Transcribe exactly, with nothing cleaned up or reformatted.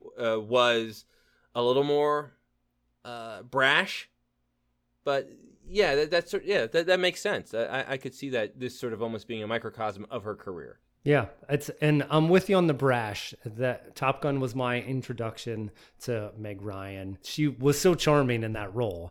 uh, was a little more uh, brash. But yeah, that, that's yeah that that makes sense. I, I could see that this sort of almost being a microcosm of her career. Yeah, it's and I'm with you on the brash. That Top Gun was my introduction to Meg Ryan. She was so charming in that role.